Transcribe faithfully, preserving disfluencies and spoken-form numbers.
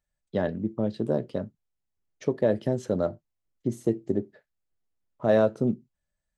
Yani bir parça derken çok erken sana hissettirip hayatın